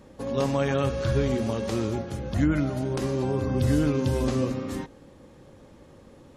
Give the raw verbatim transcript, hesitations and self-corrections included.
Atlamaya kıymadı, gül vurur, gül vurur.